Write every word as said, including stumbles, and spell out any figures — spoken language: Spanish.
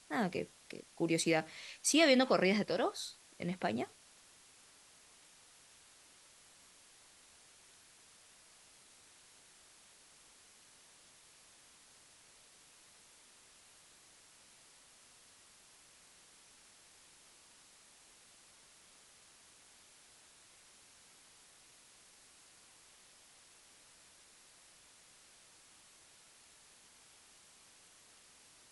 Ah, qué, qué curiosidad. ¿Sigue habiendo corridas de toros en España?